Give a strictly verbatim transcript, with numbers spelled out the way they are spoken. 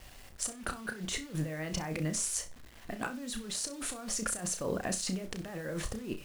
Some conquered two of their antagonists, and others were so far successful as to get the better of three.